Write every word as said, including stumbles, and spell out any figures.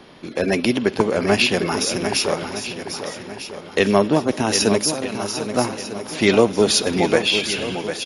الاناجيل بتبقى ماشيه مع السنكسار. الموضوع بتاع السنكسار ده في لوجوس المباشر.